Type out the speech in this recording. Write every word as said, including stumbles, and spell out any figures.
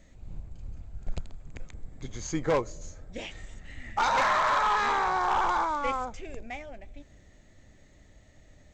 Did you see ghosts? Yes. Ah! There's two, a male and a female.